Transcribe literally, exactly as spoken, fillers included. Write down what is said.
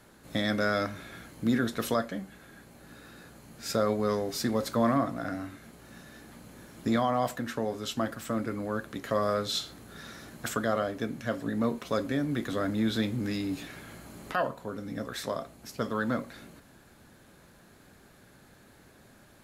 and uh, meter's deflecting. So we'll see what's going on. Uh, the on-off control of this microphone didn't work because I forgot I didn't have the remote plugged in because I'm using the power cord in the other slot instead of the remote.